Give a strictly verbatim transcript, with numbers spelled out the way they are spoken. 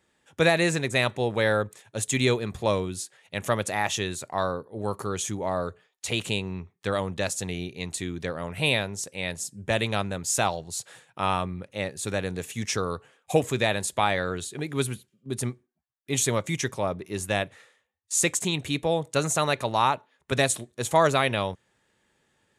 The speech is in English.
But that is an example where a studio implodes, and from its ashes are workers who are taking their own destiny into their own hands and betting on themselves, um, and so that in the future, hopefully that inspires. I mean, it was what's interesting about Future Club is that sixteen people doesn't sound like a lot, but that's, as far as I know,